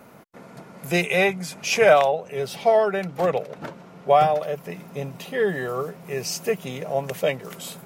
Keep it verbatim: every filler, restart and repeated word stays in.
The egg's shell is hard and brittle, while at the interior is sticky on the fingers.